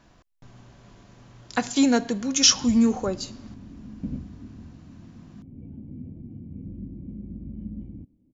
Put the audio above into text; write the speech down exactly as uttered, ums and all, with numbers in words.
афина ты будешь хуйню хоть